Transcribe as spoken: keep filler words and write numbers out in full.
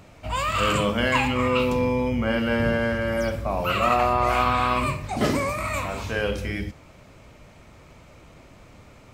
אלוהינו מלך העולם אשר כי